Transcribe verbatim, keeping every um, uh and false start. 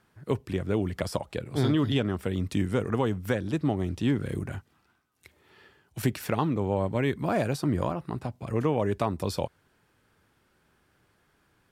upplevde olika saker. Och sen mm. gjorde genomförde intervjuer. Och det var ju väldigt många intervjuer jag gjorde. Och fick fram då vad, vad, det, vad är det som gör att man tappar. Och då var det ett antal saker.